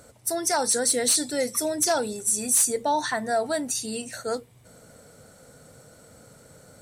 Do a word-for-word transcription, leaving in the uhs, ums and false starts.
宗教哲学是对宗教以及其包含的问题和